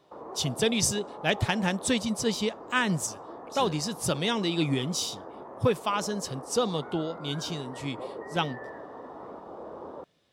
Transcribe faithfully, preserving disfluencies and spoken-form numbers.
请曾律师来谈谈最近这些案子到底是怎么样的一个缘起，会发生成这么多年轻人去让